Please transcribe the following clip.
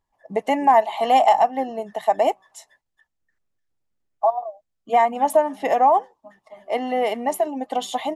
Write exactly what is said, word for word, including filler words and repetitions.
بتمنع الحلاقة قبل الانتخابات. اه، يعني مثلا في إيران ال- الناس اللي مترشحين